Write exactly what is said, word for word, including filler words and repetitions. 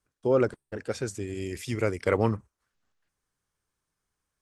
Toda la carcasa es de fibra de carbono.